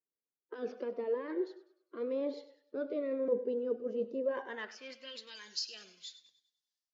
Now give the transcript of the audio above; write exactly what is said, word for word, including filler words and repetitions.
Els catalans, a més, no tenen una opinió positiva en excés dels valencians.